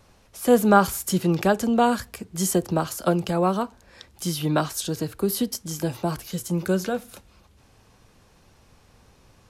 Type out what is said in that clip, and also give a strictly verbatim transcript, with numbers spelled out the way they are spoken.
seize mars, Stephen Kaltenbach. dix-sept mars, On Kawara. dix-huit mars, Joseph Kossut. dix-neuf mars, Christine Kozlov.